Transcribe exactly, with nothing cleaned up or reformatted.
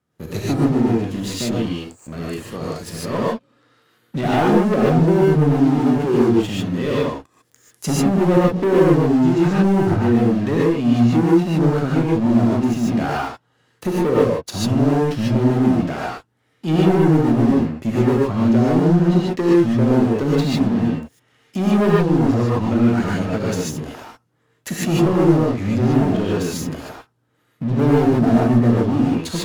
대표분들 좀 시간이 많이 들어가 같아서 네, 아이오브 엠버분이 올려주셨는데요. 지금보다 또 여러분들이 하는 가는데 이 집을 생각하게 보면 있습니다. 특별히 정말 중요합니다. 이 부분은 비교적 건강한 삼십 대 중반이었던 친구는 이 부분을 가서 건강을 강의하다가 있습니다. 특히 혈압이 굉장히 높아졌습니다. 무거운 나이다 보니